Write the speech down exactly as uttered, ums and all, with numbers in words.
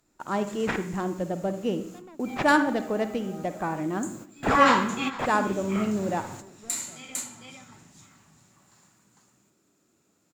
ಆಯ್ಕೆ ಸಿದ್ಧಾಂತದ ಬಗ್ಗೆ ಉತ್ಸಾಹದ ಕೊರತೆ ಇದ್ದ ಕಾರಣ ಸಾವಿರದ ಒಂಬೈನೂರ